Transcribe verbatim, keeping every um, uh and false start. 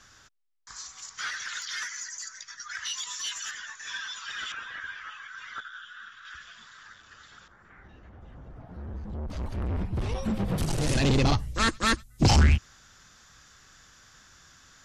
来，你别跑。